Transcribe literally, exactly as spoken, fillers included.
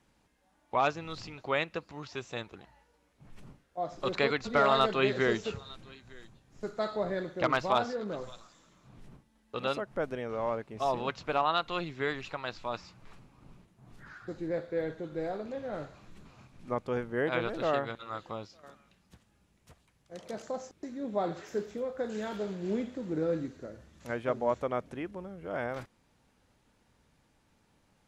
Quase nos cinquenta por sessenta ali. Ó, ou tu quer que eu te espero lá na torre verde? Você tá correndo pelo vale fácil ou não? Tô dando... Só que pedrinha da hora aqui em cima. Ó, vou te esperar lá na torre verde, acho que é mais fácil. Se eu estiver perto dela, melhor. Na torre verde é, é melhor. Eu já tô chegando na quase. É que é só seguir o vale, porque você tinha uma caminhada muito grande, cara. Aí já bota na tribo, né? Já era.